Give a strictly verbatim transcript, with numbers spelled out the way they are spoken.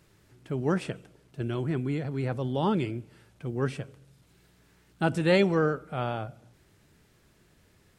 to worship, to know Him. We, we have a longing to worship. Now today we're uh,